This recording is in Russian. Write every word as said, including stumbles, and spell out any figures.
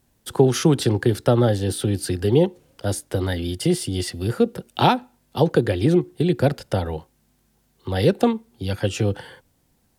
Скулшутинг, эвтаназия, суицидами. Остановитесь, есть выход. А. Алкоголизм или карта Таро. На этом я хочу